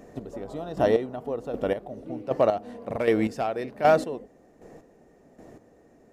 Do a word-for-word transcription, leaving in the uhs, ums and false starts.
investigaciones, ahí hay una fuerza de tarea conjunta para revisar el caso.